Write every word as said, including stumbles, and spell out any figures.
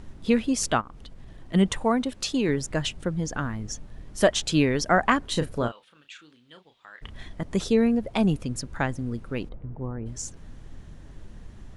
Here he stopped, and a torrent of tears gushed from his eyes. Such tears are apt to flow from a truly noble heart at the hearing of anything surprisingly great and glorious.